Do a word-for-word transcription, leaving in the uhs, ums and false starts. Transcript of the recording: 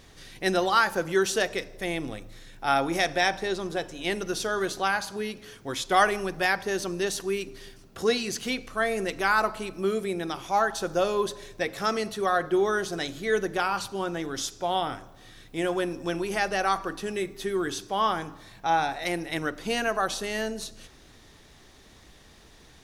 in the life of your second family. Uh, we had baptisms at the end of the service last week. We're starting with baptism this week. Please keep praying that God will keep moving in the hearts of those that come into our doors and they hear the gospel and they respond. You know, when, when we have that opportunity to respond uh, and, and repent of our sins,